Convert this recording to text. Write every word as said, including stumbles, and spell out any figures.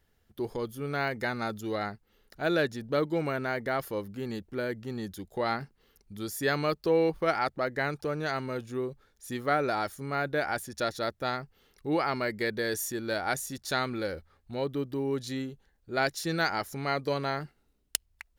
toxɔdzu na Ghana dua. Ele dzigbegome na Gulf of Guinea kple Guinea dukɔa. Du sia me tɔwo ƒe akpa gãtɔ nye amedzro si va le afi ma ɖe asitsatsa ta. Wo ame geɖe si le asi tsam le mɔdodowo dzi la tsina afi ma dɔna.